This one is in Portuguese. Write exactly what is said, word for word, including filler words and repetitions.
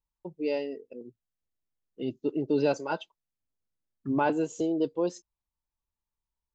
e é, é entu- entusiasmático, mas assim, depois